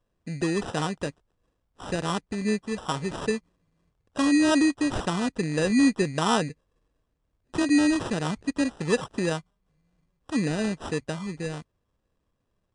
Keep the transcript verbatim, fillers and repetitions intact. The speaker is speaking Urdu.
دو سال تک شراب پینے کی خواہش سے کامیابی کے ساتھ لڑنے کے بعد جب میں نے شراب کی طرف رخ کیا تو میں اپسیتا ہو گیا۔